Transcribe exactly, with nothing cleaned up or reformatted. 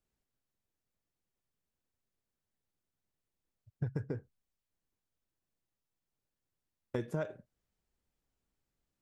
哎，他